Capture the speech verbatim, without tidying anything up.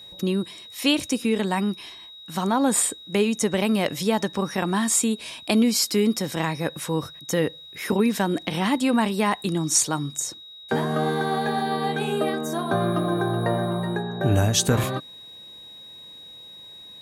Opnieuw veertig uur lang van alles bij u te brengen via de programmatie en uw steun te vragen voor de groei van Radio Maria in ons land. Luister